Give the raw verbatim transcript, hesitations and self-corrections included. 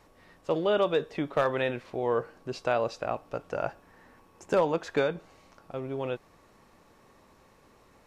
It's a little bit too carbonated for this style of stout, but uh, still looks good. I do want to